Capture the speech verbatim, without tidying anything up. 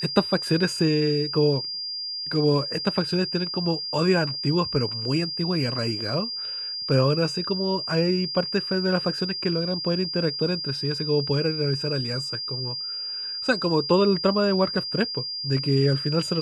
estas facciones se, como, como, estas facciones tienen como odios antiguos, pero muy antiguos y arraigados. Pero aún así como hay partes fe- de las facciones que logran poder interactuar entre sí, así como poder realizar alianzas, como, o sea, como todo el trama de Warcraft tres, po, de que al final se